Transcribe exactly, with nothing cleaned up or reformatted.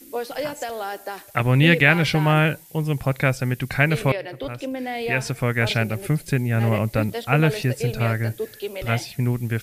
Abonniere gerne schon mal unseren Podcast, damit du keine Folge verpasst. Die erste Folge erscheint am fünfzehnten Januar und dann alle vierzehn Tage, dreißig Minuten. Wir